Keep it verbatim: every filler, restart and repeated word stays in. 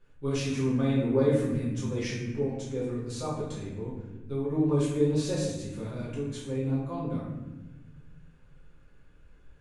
Were she to remain away from him till they should be brought together at the supper table, there would almost be a necessity for her to explain her conduct.